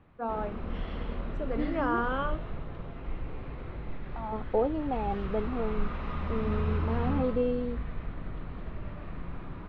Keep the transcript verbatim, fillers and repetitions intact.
Rồi, sao đỉnh vậy? Ờ, ủa nhưng mà bình thường ừm, Mai hay đi